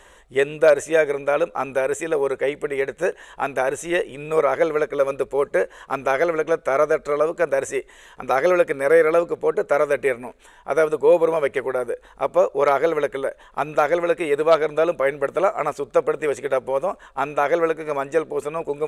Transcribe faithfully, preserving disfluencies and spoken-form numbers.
எந்த அரிசியாக இருந்தாலும் அந்த அரிசியில் ஒரு கைப்பிடி எடுத்து அந்த அரிசியை இன்னொரு அகல் விளக்கில் வந்து போட்டு அந்த அகல் விளக்கில் தர தட்டுற அளவுக்கு அந்த அரிசி அந்த அகல் விளக்கு நிறையிற அளவுக்கு போட்டு தர தட்டிடணும். அதாவது கோபுரமாக வைக்கக்கூடாது. அப்போ ஒரு அகல் விளக்கில் அந்த அகல் விளக்கு எதுவாக இருந்தாலும் பயன்படுத்தலாம். ஆனால் சுத்தப்படுத்தி வச்சுக்கிட்டால் போதும். அந்த அகல் விளக்குக்கு மஞ்சள் பூசணும், குங்குமம்